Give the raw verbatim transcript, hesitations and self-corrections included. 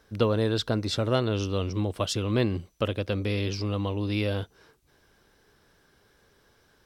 d'havaneres, cant i sardanes? Doncs molt fàcilment, perquè també és una melodia